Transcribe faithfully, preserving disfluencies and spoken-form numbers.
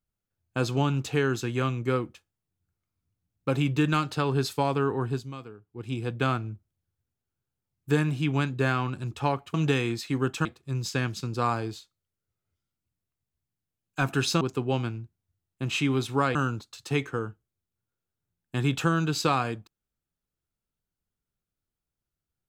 as one tears a young goat. But he did not tell his father or his mother what he had done. Then he went down and talked. Some days he returned in Samson's eyes. After some with the woman, and she was right, turned to take her. And he turned aside.